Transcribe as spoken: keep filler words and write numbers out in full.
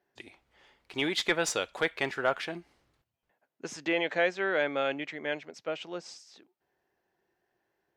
Can you each give us a quick introduction? This is Daniel Kaiser. I'm a nutrient management specialist.